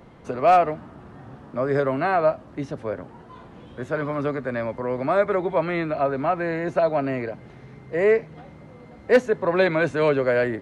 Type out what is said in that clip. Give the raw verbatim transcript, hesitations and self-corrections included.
Observaron, no dijeron nada y se fueron. Esa es la información que tenemos. Pero lo que más me preocupa a mí, además de esa agua negra, es ese problema, ese hoyo que hay ahí.